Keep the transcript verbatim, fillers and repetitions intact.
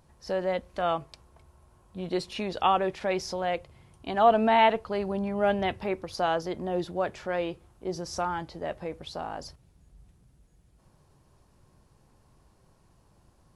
so that uh, you just choose Auto Tray Select, and automatically when you run that paper size, it knows what tray is assigned to that paper size.